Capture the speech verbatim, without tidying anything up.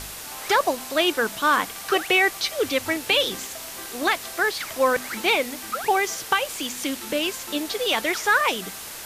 Double flavor pot could bear two different base. Let's first pour, then pour spicy soup base into the other side.